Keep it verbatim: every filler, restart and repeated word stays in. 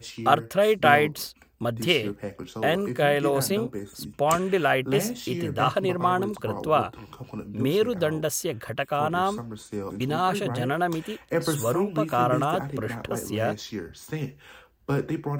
अर्थ्रैटैड्स् मध्ये ankylosing spondylitis इति दाहनिर्माणं कृत्वा मेरुदण्डस्य घटकानां विनाशजननमिति स्वरूपकारणात् पृष्ठस्य